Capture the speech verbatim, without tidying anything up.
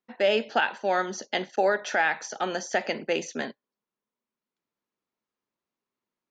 bay platforms and four tracks on the second basement.